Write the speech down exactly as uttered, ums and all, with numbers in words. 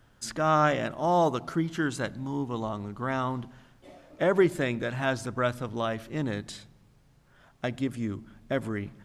sky and all the creatures that move along the ground, everything that has the breath of life in it, I give you every